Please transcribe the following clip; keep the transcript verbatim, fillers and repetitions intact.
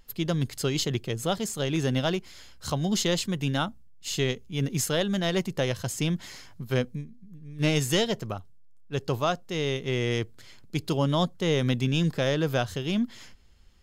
התפקיד המקצועי שלי כאזרח ישראלי, זה נראה לי חמור שיש מדינה שישראל מנהלת איתה יחסים ונעזרת בה לטובת אה, אה, פתרונות אה, מדיניים כאלה ואחרים,